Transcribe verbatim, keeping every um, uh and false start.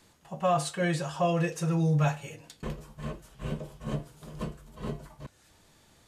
pop our screws that hold it to the wall back in.